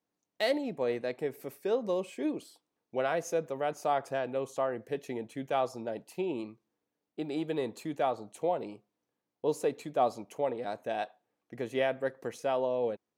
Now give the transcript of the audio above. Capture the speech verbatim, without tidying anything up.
anybody that can fulfill those shoes. When I said the Red Sox had no starting pitching in two thousand nineteen, and even in two thousand twenty, we'll say two thousand twenty at that, because you had Rick Porcello and